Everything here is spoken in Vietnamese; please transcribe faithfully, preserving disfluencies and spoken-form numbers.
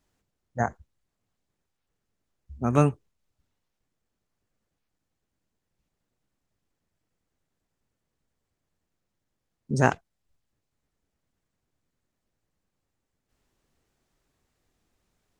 Dạ, dạ vâng. Dạ,